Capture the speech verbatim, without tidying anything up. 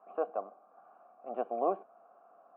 system and just loose